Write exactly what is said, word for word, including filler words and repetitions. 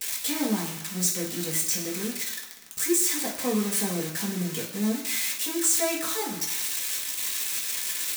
"Caroline," whispered Edith timidly, "please tell that poor little fellow to come in and get warm. He looks very cold."